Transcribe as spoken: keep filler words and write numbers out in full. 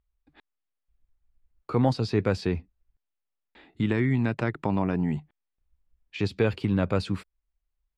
Comment ça s'est passé? Il a eu une attaque pendant la nuit. J'espère qu'il n'a pas souffert.